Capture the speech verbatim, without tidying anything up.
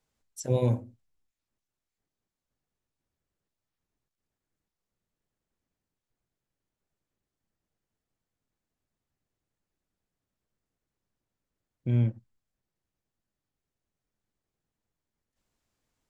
تمام. امم.